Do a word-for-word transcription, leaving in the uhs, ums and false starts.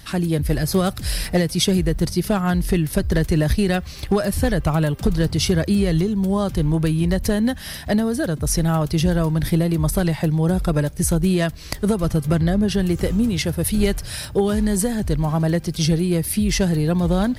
حاليا في الأسواق التي شهدت ارتفاعا في الفترة الأخيرة وأثرت على القدرة الشرائية للمواطن، مبينة أن وزارة الصناعة والتجارة ومن خلال مصالح المراقبة الاقتصادية ضبطت برنامجا لتأمين شفافية ونزاهة المعاملات التجارية في شهر رمضان